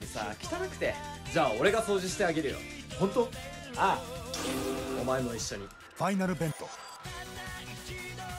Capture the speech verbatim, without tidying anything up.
さあ汚くて。じゃあ俺が掃除してあげるよ。本当？ああ、お前も一緒に。ファイナルベント。